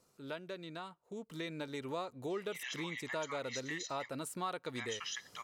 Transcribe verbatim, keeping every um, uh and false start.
ಲಂಡನ್ನಿನ hoop ಲೇನ್ನಲ್ಲಿರುವ Golders green ಚಿತಾಗಾರದಲ್ಲಿ ಆತನ ಸ್ಮಾರಕವಿದೆ.